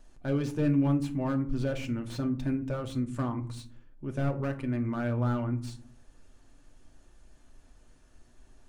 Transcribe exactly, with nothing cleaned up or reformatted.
I was then once more in possession of some ten thousand francs, without reckoning my allowance.